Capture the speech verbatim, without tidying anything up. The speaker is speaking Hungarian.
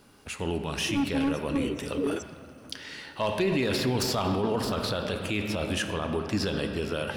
és valóban sikerre van ítélve. Ha a pé dé es jól számol, országszerte kétszáz iskolából tizenegyezer